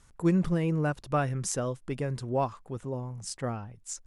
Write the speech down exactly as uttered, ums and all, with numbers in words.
Gwynplaine, left by himself, began to walk with long strides.